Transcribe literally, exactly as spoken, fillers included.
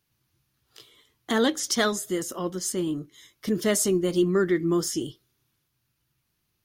Alex tells this all the same, confessing that he murdered Mosi.